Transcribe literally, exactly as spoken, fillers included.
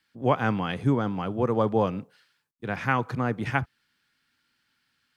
What am I? Who am I? What do I want? You know, how can I be happy?